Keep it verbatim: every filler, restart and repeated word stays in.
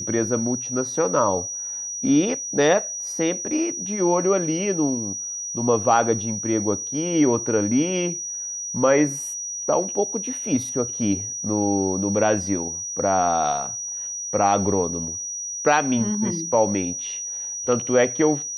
empresa multinacional. E, né, sempre de olho ali num, numa vaga de emprego aqui, outra ali, mas tá um pouco difícil aqui no, no Brasil para para agrônomo, para mim Uhum. principalmente. Tanto é que eu